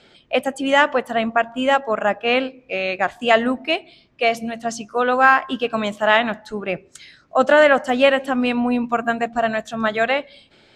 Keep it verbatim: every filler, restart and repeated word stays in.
Esta actividad pues, estará impartida por Raquel eh, García Luque, que es nuestra psicóloga y que comenzará en octubre. Otro de los talleres también muy importantes para nuestros mayores